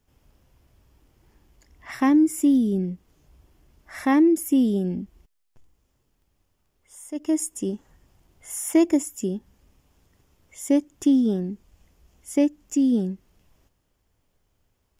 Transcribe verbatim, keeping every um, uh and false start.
خمسين خمسين sixty sixty ستين ستين